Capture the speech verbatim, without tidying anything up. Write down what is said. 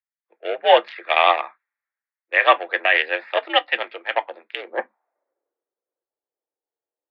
오버워치가 내가 보기엔 나 예전에 서든어택은 좀 해봤거든 게임을.